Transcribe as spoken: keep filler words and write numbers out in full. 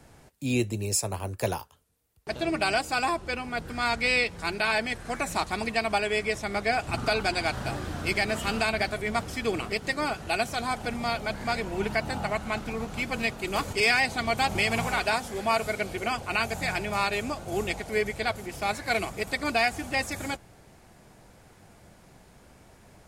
ඊයේ දිනේ සඳහන් කළා. ඇත්තටම ඩලස් සලහප්පෙරුම් මැතිතුමාගේ කණ්ඩායමේ කොටසක් සමග ජන බලවේගයේ සමග අත්වල් බැඳගත්තා. ඒ කියන්නේ සන්දානගත වීමක් සිදු වුණා. ඒත් එක්ක ඩලස් සලහප්පෙරුම් මැතිතුමාගේ මූලිකත්වයෙන් තවත් මන්ත්‍රීවරු කීප දෙනෙක් ඉන්නවා. ඒ අය සමගත් මේ වෙනකොට අදහස් වමාරු කරගෙන තිබෙනවා. අනාගතයේ අනිවාර්යයෙන්ම ඔවුන් එකතු වෙවි කියලා අපි විශ්වාස කරනවා. ඒත් එක්කම දයාසිරි ජයසේකර